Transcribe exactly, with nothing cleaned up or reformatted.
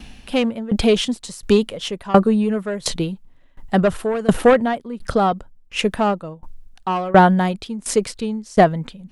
came invitations to speak at Chicago University and before the Fortnightly Club, Chicago, all around nineteen sixteen seventeen.